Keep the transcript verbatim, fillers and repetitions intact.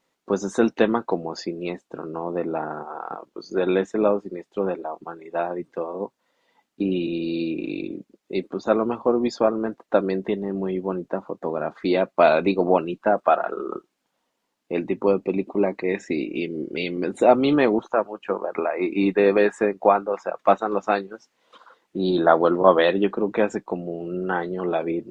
pues es el tema como siniestro, ¿no? De la, pues del ese lado siniestro de la humanidad y todo. Y, y pues a lo mejor visualmente también tiene muy bonita fotografía para, digo, bonita para el, el tipo de película que es y, y- y me- a mí me gusta mucho verla y, y de vez en cuando, o sea, pasan los años y la vuelvo a ver. Yo creo que hace como un año la vi